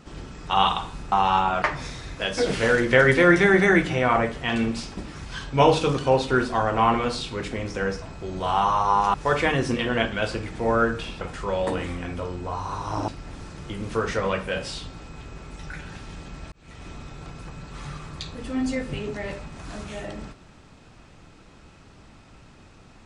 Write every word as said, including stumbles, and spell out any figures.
Ah, uh, that's very, very, very, very, very chaotic, and most of the posters are anonymous, which means there's a lot. four chan is an internet message board of trolling and a lot, even for a show like this. Which one's your favorite of the